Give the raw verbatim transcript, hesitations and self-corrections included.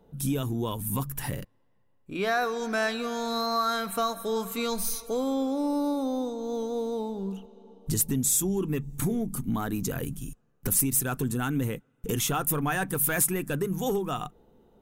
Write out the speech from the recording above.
किया हुआ वक्त है। यौम युन्फख़ु फ़िस्सूर, जिस दिन सूर में फूंक मारी जाएगी। तफसीर सिरातुल जनान में है, इरशाद फरमाया कि फैसले का दिन वो होगा